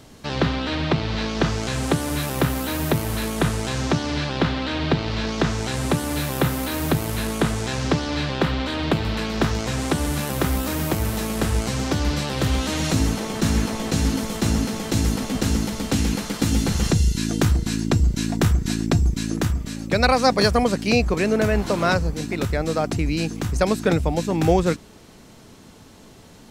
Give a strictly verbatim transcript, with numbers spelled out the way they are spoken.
¿Qué onda, raza? Pues ya estamos aquí cubriendo un evento más aquí en Piloteando punto T V. Estamos con el famoso Moser.